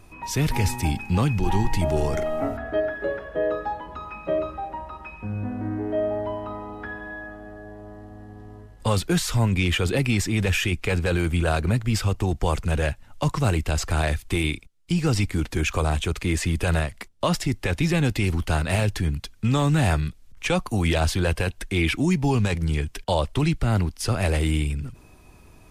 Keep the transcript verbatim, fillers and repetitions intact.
Szerkeszti Nagybodó Tibor. Az összhang és az egész édességkedvelő világ megbízható partnere a Qualitas Kft. Igazi kürtős kalácsot készítenek. Azt hitte, tizenöt év után eltűnt? Na nem, csak újjászületett és újból megnyílt a Tulipán utca elején.